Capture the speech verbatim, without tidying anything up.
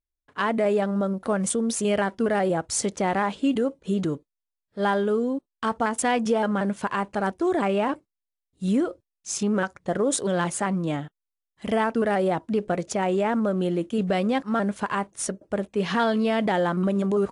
Ada yang mengkonsumsi ratu rayap secara hidup-hidup. Lalu, apa saja manfaat ratu rayap? Yuk, simak terus ulasannya. Ratu rayap dipercaya memiliki banyak manfaat seperti halnya dalam menyembuhkan